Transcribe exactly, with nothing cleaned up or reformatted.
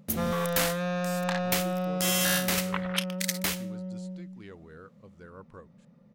He was distinctly aware of their approach.